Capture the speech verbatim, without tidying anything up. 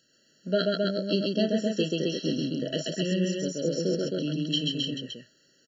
But it devastated him. The experience was also a game changer.